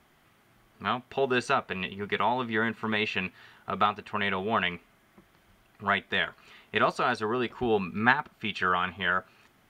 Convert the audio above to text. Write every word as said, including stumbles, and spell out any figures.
Well, pull this up and you'll get all of your information about the tornado warning right there. It also has a really cool map feature on here